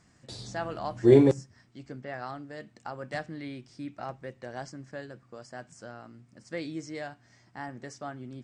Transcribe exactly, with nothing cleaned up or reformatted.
several options you can play around with. I would definitely keep up with the resonant filter because that's um, it's way easier, and with this one you need